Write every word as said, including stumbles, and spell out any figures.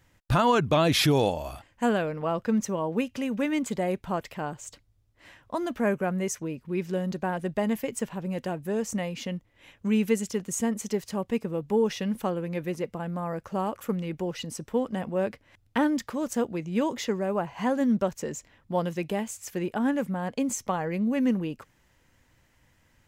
Powered by Shaw. Hello and welcome to our weekly Women Today podcast. On the programme this week, we've learned about the benefits of having a diverse nation, revisited the sensitive topic of abortion following a visit by Mara Clark from the Abortion Support Network, and caught up with Yorkshire rower Helen Butters, one of the guests for the Isle of Man Inspiring Women Week.